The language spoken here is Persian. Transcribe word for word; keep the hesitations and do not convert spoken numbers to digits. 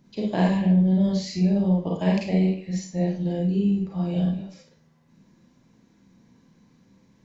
که قهرمان آسیا با قتل یک استقلالی پایان یافت.